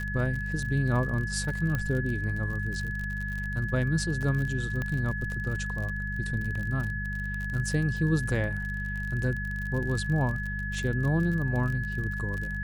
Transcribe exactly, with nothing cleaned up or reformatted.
by his being out on the second or third evening of our visit, and by Missus Gummidge's looking up at the Dutch clock between eight and nine, and saying he was there, and that what was more, she had known in the morning he would go there.